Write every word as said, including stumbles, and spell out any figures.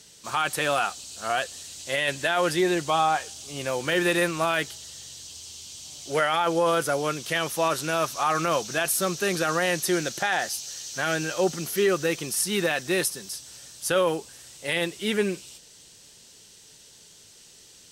my Hightail out. All right, and that was either by, you know, maybe they didn't like where I was, I wasn't camouflaged enough, I don't know, but that's some things I ran into in the past. Now in the open field they can see that distance. So, and even